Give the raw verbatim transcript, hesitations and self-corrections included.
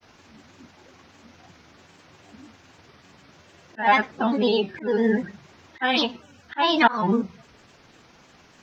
และตรงนี้คือให้ให้น้อง